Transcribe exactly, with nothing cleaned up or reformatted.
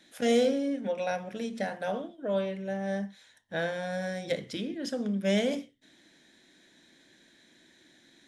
Phê, hoặc là một ly trà nóng rồi là, à, giải trí rồi xong mình về.